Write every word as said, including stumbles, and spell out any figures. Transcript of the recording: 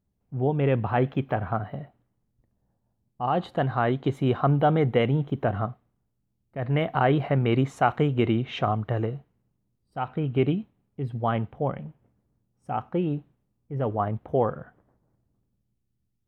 वो मेरे भाई की तरह है। आज तन्हाई किसी हमदम दरी की तरह करने आई है मेरी साक़ी गिरी शाम ढले। साक़ी गिरी is wine pouring. Saqi is a wine pourer.